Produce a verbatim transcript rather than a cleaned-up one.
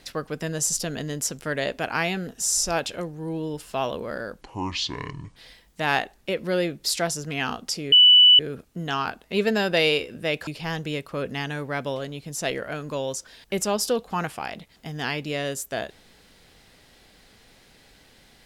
to work within the system and then subvert it. But I am such a rule follower person that it really stresses me out to not, even though they, they, you can be a quote nano rebel and you can set your own goals, it's all still quantified. And the idea is that